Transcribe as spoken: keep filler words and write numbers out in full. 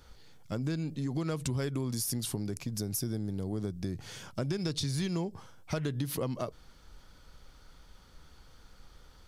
And then you're going to have to hide all these things from the kids and say them in a way that they... And then the Chizino had a different... Um, uh,